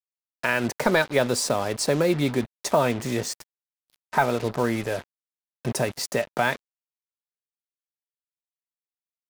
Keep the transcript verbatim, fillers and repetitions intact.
and come out the other side. So maybe a good time to just have a little breather and take a step back.